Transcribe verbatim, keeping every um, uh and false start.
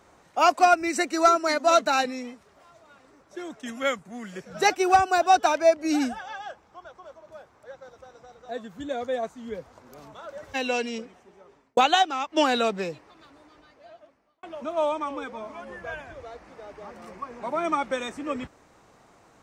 Ọkọ mi ṣé kí wá mú ẹ bọ́ta ni. Ṣé o kì í wẹ̀ búlẹ̀? Jẹ́ kí wá mú ẹ bọ́ta baby. Ẹ jì fílẹ̀ ọbẹ̀ yà sí you ẹ. Ẹ lọ ni. Wàláì máa pọ́n ẹ lọ bẹ̀. No, wọ́n máa mú ẹ bọ̀. Bàbá yẹn máa bẹ̀rẹ̀ sínú mi.